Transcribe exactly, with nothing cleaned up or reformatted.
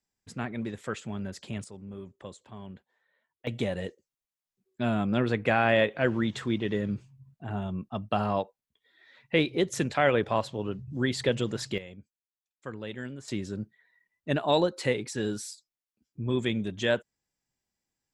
It's not going to be the first one that's canceled, moved, postponed. I get it. Um, there was a guy, I, I retweeted him um, about, hey, it's entirely possible to reschedule this game for later in the season. And all it takes is moving the Jets